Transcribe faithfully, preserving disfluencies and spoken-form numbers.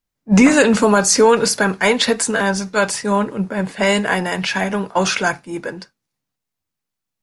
Diese Information ist beim Einschätzen einer Situation und beim Fällen einer Entscheidung ausschlaggebend.